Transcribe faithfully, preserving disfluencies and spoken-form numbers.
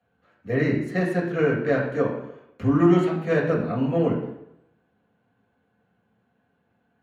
내리 세 세트를 빼앗겨 블루를 삼켜야 했던 악몽을